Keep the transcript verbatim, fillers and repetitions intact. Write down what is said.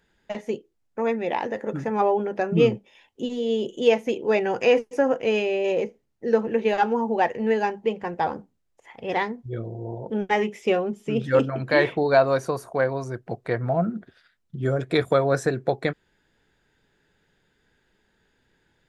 así, Rubén Esmeralda, creo que se llamaba uno Mm. también. Y, y así, bueno, esos eh, los, los llegamos a jugar, me, encan- me encantaban. O sea, eran Yo, una adicción, yo sí. nunca he jugado esos juegos de Pokémon. Yo el que juego es el Pokémon